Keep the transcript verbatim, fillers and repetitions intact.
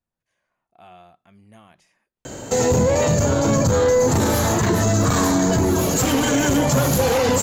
Uh, I'm not.